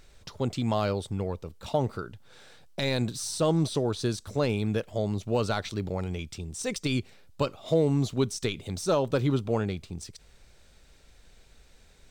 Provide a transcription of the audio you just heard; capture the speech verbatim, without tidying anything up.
twenty miles north of Concord. And some sources claim that Holmes was actually born in eighteen sixty, but Holmes would state himself that he was born in eighteen sixty.